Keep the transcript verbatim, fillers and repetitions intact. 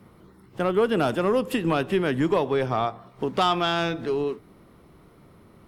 ကျွန်တော်ပြောချင်တာကျွန်တော်တို့ဖြစ်မှာဖြစ်မဲ့ရွေးကောက်ပွဲဟာဟိုတာမန်ဟို